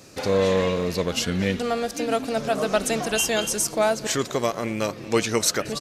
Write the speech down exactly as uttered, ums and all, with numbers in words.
To zobaczymy. Mamy w tym roku naprawdę bardzo interesujący skład. Środkowa Anna Wojciechowska.